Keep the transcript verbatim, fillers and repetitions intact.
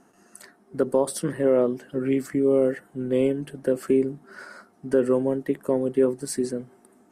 The "Boston Herald" reviewer named the film the "romantic comedy of the season".